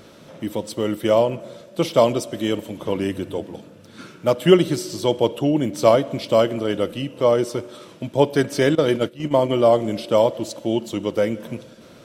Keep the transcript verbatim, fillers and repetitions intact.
wie vor zwölf Jahren, das Standesbegehren von Kollege Dobler. Natürlich ist es opportun, in Zeiten steigender Energiepreise und potenzieller Energiemangellagen den Status quo zu überdenken.